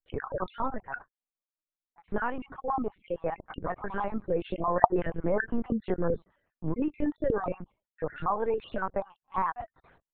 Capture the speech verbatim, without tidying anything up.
Antarctica. It's not even Columbus Day yet, but record high inflation already has American consumers reconsidering their holiday shopping habits.